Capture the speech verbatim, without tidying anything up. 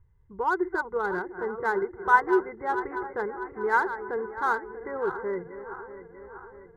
बौद्ध सब द्वारा संचालित पाली विद्यापीठ सन न्यास संस्थान सेहो छै।